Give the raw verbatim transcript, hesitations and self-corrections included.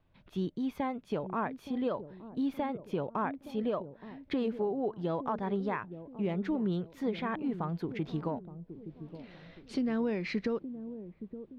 即一三九二七六一三九二七六。这一服务由澳大利亚原住民自杀预防组织提供。新南威尔士州